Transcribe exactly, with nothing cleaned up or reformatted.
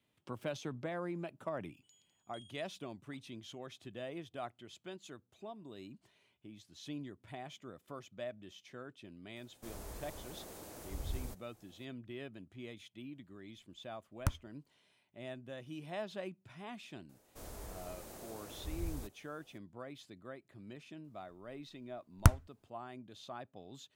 Professor Barry McCarty. Our guest on Preaching Source today is Doctor Spencer Plumlee. He's the senior pastor of First Baptist Church in Mansfield, Texas. He received both his M Div and P H D degrees from Southwestern, and uh, he has a passion uh, for seeing the church embrace the Great Commission by raising up, multiplying disciples